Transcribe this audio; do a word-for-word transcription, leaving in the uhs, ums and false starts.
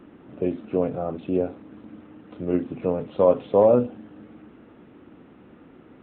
these joint arms here to move the joint side to side.